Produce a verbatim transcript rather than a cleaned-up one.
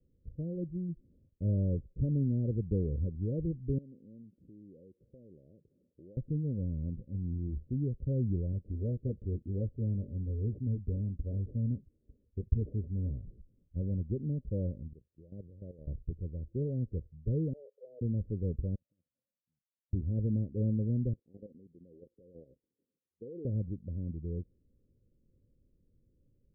quality of coming out of a door. Have you ever been into a car lot, walking around, and you see a car you like, you walk up to it, you walk around it, and there is no damn price on it? It pisses me off. I want to get in my car and just drive the hell off, because I feel like if they aren't loud enough of their price to have them out there in the window, I don't need to know what they are. Their logic behind it is,